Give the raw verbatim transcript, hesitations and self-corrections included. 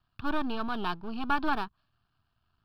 କଠୋର ନିୟମ ଲାଗୁ ହେବା ଦ୍ୱାରା